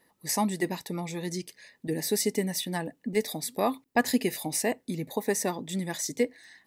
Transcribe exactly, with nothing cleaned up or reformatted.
Au sein du département juridique de la Société nationale des transports, Patrick est français, il est professeur d'université